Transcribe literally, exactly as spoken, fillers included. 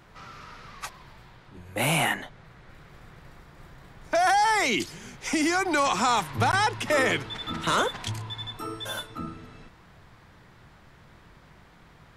Man. Hey! You're not half bad, kid! Huh?